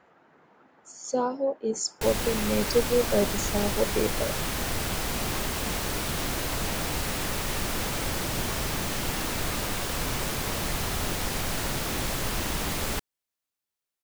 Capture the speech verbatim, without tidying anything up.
Saho is spoken natively by the Saho people.